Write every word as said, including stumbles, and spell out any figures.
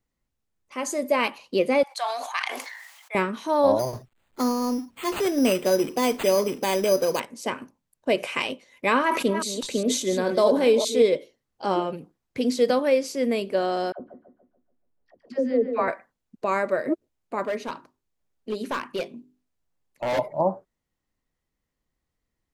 它是在也在中环，然后、哦、嗯，它是每个礼拜只有礼拜六的晚上会开，然后它平时平时呢都会是呃平时都会是那个就是 bar barber barber shop 理发店。哦哦。